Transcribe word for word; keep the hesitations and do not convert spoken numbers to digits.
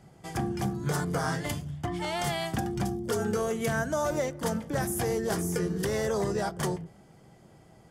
más vale. Hey. Cuando ya no le complace, el acelero de a poco.